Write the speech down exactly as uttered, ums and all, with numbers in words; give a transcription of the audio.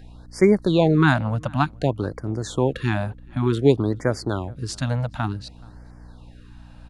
See if the young man with the black doublet and the short hair, who was with me just now, is still in the palace.